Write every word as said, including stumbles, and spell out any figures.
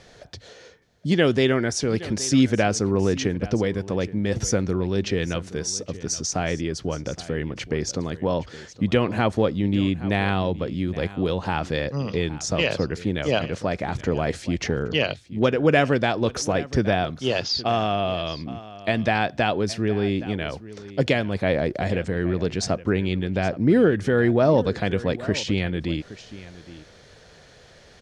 you know, they don't necessarily you know, conceive don't necessarily it as a religion, but the way that the like myths and the religion of this of the society is one that's very much based on like, well, you don't have what you need now, but you like will have it mm. in some yes. sort of, you know, yeah. kind of like afterlife future, yeah. what, whatever that looks like to them. Yes. Um, and that that was really, you know, again, like I, I had a very religious upbringing, and that mirrored very well the kind of like Christianity